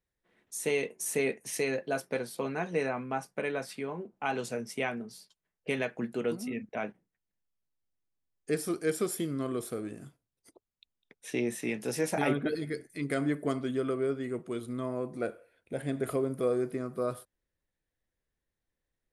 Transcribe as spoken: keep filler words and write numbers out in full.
Se, se, se- las personas le dan más prelación a los ancianos que en la cultura Ah, occidental. eso, eso sí no lo sabía. Sí, sí, entonces No, hay... en, ca- en ca- en cambio, cuando yo lo veo, digo, pues no, la, la gente joven todavía tiene todas